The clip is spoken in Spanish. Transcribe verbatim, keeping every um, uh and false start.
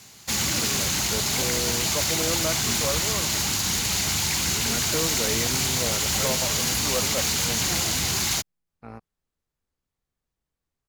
¿Tú has comido nachos o algo? Nachos de ahí en Guadalajara. No, en un lugar en la